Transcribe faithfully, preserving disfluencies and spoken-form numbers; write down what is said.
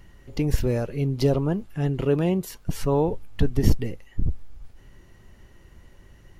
Writings were in German and remains so to this day.